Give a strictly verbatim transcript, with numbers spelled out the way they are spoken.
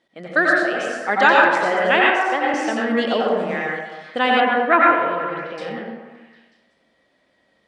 In the first place, our doctor says that I must spend the summer in the open air, that I must roughly, you understand.